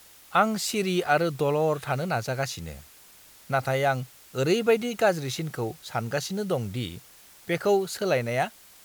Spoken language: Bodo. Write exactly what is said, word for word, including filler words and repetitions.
आं सिरि आरो दलर थानो नाजागासिनो, नाथाय आं ओरैबायदि गाज्रिसिनखौ सानगासिनो दं दि बेखौ सोलायनाया